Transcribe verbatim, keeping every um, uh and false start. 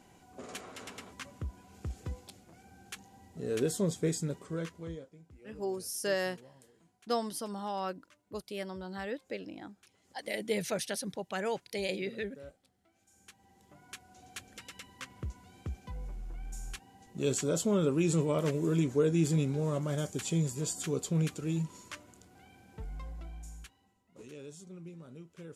Yeah, this one's facing the correct way. I think hos uh, de som har gått igenom den här utbildningen. Ja, det, det första som poppar upp, det är ju hur... Yeah, so that's one of the reasons why I don't really wear these anymore. I might have to change this to a twenty-three. But yeah, this is going to be my new pair.